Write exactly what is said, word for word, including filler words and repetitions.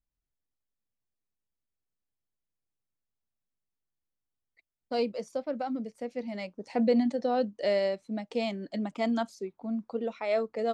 طيب السفر بقى أمّا بتسافر هناك، بتحب إن أنت تقعد آآ في مكان المكان نفسه يكون كُلّه حياة وكده